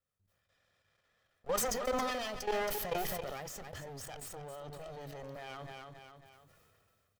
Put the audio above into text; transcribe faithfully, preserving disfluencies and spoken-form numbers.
Wasn't it my idea of faith, but I suppose that's the world we live in now.